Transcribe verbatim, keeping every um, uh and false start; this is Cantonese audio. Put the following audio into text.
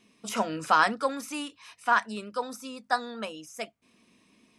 重返公司發現公司燈未熄